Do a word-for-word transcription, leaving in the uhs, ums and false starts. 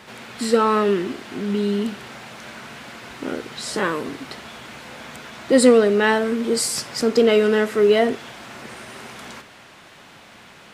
zombie or sound. Doesn't really matter, just something that you'll never forget.